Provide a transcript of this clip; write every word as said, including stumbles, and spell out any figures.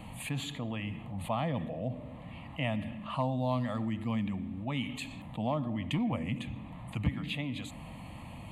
fiscally viable, and how long are we going to wait? The longer we do wait, the bigger changes